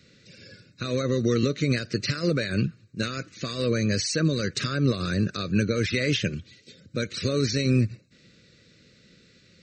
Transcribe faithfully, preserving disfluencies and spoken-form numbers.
However, we're looking at the Taliban not following a similar timeline of negotiation, but closing